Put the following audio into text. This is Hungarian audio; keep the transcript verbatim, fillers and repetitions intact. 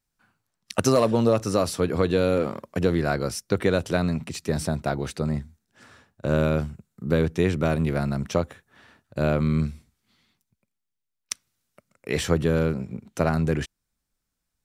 Hát az alapgondolat az az, hogy, hogy, hogy a világ az tökéletlen, kicsit ilyen Szent Ágostoni beütés, bár nyilván nem csak. És hogy talán derűs